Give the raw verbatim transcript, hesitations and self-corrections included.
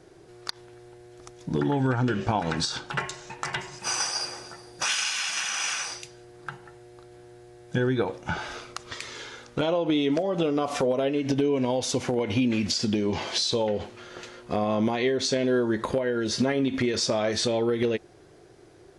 A little over one hundred pounds. There we go. That'll be more than enough for what I need to do and also for what he needs to do. So uh, my air sander requires ninety P S I, so I'll regulate